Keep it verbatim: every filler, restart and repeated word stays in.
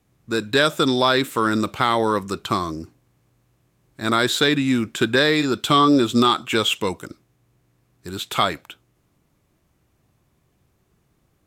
that death and life are in the power of the tongue. And I say to you, today the tongue is not just spoken, it is typed.